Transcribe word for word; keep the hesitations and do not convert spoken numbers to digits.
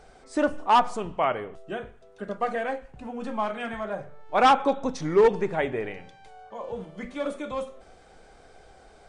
सिर्फ आप सुन पा रहे हो। यार कटप्पा कह रहा है कि वो मुझे मारने आने वाला है और आपको कुछ लोग दिखाई दे रहे हैं, विक्की और उसके दोस्त